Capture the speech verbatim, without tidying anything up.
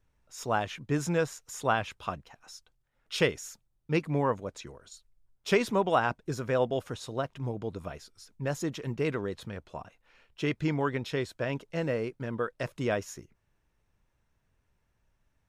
slash business slash podcast. Chase, make more of what's yours. Chase mobile app is available for select mobile devices. Message and data rates may apply. J P Morgan Chase Bank, N A, member F D I C.